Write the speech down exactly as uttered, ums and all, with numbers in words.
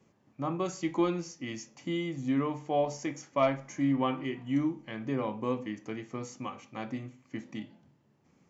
Number sequence is T zero four six five three one eight U and date of birth is thirty-first March nineteen fifty.